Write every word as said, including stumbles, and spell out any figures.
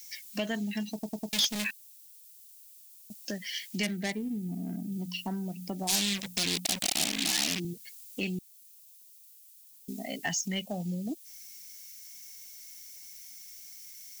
بدل ما هنحط شوية نحط جمبري متحمر طبعا مع ال... ال... الأسماك عموما.